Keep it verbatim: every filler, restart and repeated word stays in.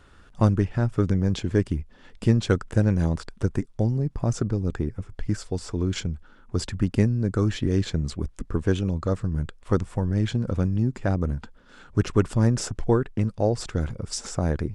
On behalf of the Mensheviki, Ginchuk then announced that the only possibility of a peaceful solution was to begin negotiations with the provisional government for the formation of a new cabinet, which would find support in all strata of society.